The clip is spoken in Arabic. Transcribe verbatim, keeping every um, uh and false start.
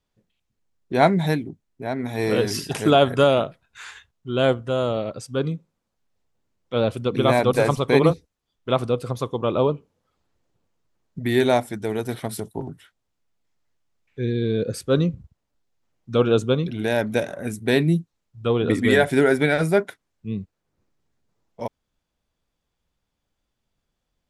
يا عم حلو، يا عم حلو ماشي. حلو اللاعب حلو حلو. ده اللاعب ده اسباني. آه، في الد... بيلعب في اللاعب الدوريات ده الخمسه الكبرى. اسباني. بيلعب في الدوريات الخمسه الكبرى الاول. بيلعب في الدوريات الخمسة الكبرى. آه، اسباني. الدوري الاسباني. اللاعب ده اسباني. الدوري بي- بيلعب الاسباني. في الدوري الاسباني قصدك؟ مم.